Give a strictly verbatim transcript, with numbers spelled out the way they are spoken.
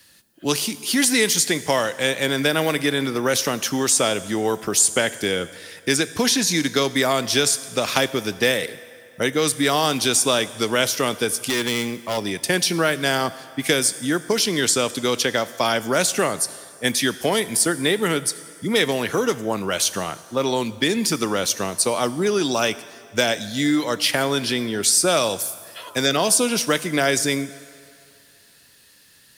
Well, he, here's the interesting part, and, and then I want to get into the restaurateur side of your perspective, is it pushes you to go beyond just the hype of the day, right? It goes beyond just like the restaurant that's getting all the attention right now, because you're pushing yourself to go check out five restaurants. And to your point, in certain neighborhoods, you may have only heard of one restaurant, let alone been to the restaurant. So I really like that you are challenging yourself, and then also just recognizing